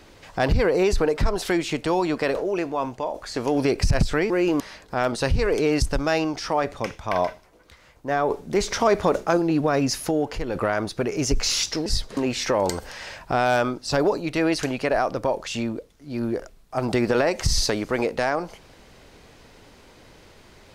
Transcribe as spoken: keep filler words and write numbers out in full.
And here it is. When it comes through to your door, you'll get it all in one box of all the accessories. Um, so here it is, the main tripod part. Now, this tripod only weighs four kilograms, but it is extremely strong. Um, so what you do is, when you get it out of the box, you, you undo the legs, so you bring it down.